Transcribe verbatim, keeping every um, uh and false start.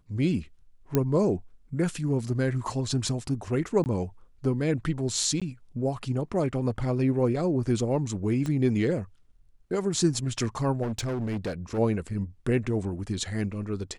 Me, Rameau, nephew of the man who calls himself the Great Rameau, the man people see walking upright on the Palais Royal with his arms waving in the air. Ever since Mister Carmontel made that drawing of him bent over with his hand under the